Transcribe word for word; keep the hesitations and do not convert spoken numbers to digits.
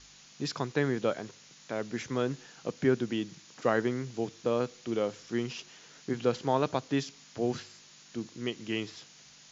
Discontent with the establishment appeared to be driving voter to the fringe, with the smaller parties poised to make gains